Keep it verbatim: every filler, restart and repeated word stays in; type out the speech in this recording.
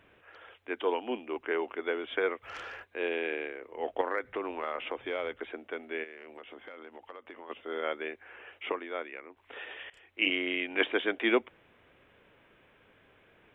de todo o mundo, que é o que debe ser eh, o correcto nunha sociedade que se entende unha sociedade democrática, unha sociedade solidaria, non? E neste sentido